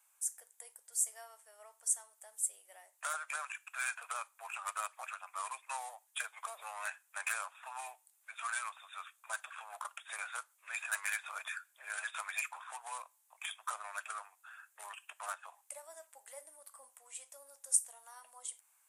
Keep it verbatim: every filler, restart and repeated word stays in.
тъй като сега в Европа само там се играе. Даже гледам, че по телевизията да почнаха да дават мачове на Беларус, но честно казвам не, не гледам футбол, изолирал съм се с моето футбол както целия свет, наистина ми липсва вече. Липсва ми всичко в футбола, честно казвам не гледам българското първенство. Трябва да погледнем от към положителната страна, може